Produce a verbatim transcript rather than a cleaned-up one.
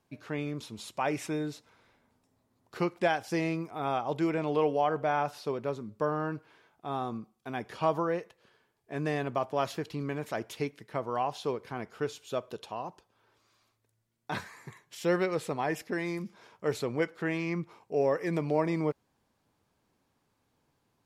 cream, some spices. Cook that thing. Uh, I'll do it in a little water bath so it doesn't burn. Um, and I cover it. And then about the last fifteen minutes, I take the cover off so it kind of crisps up the top. Serve it with some ice cream or some whipped cream, or in the morning with